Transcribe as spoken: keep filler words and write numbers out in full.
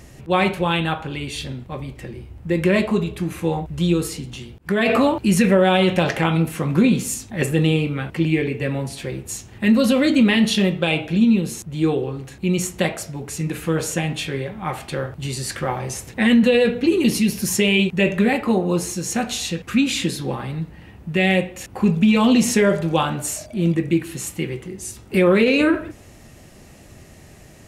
White wine appellation of Italy, the Greco di Tufo D O C G. Greco is a varietal coming from Greece, as the name clearly demonstrates, and was already mentioned by Plinius the Old in his textbooks in the first century after Jesus Christ. And uh, Plinius used to say that Greco was such a precious wine that could be only served once in the big festivities. A rare